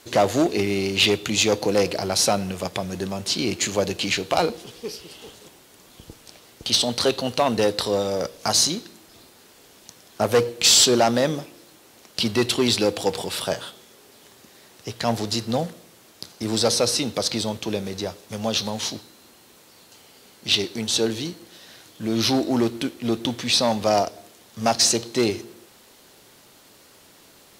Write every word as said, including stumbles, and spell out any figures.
qu'à vous, et j'ai plusieurs collègues, Alassane ne va pas me démentir, et tu vois de qui je parle, qui sont très contents d'être euh, assis avec ceux-là même qui détruisent leurs propres frères. Et quand vous dites non, ils vous assassinent parce qu'ils ont tous les médias. Mais moi, je m'en fous. J'ai une seule vie. Le jour où le, le Tout-Puissant va m'accepter